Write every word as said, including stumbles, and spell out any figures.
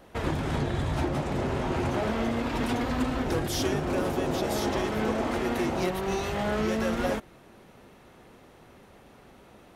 To trzy prawy przez szczyt pokryty jedni, jeden lewy.